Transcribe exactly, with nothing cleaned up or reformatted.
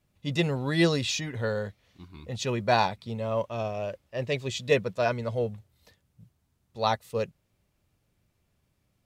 he didn't really shoot her, mm-hmm. and she'll be back, you know. Uh, and thankfully she did. But the, I mean, the whole Blackfoot